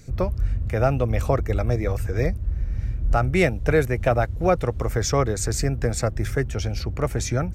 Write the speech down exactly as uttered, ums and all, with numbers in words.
quedando mejor que la media O C D E. También tres de cada cuatro profesores se sienten satisfechos en su profesión